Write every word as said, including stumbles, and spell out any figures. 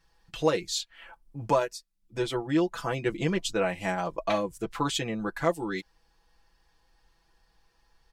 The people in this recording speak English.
place. But there's a real kind of image that I have of the person in recovery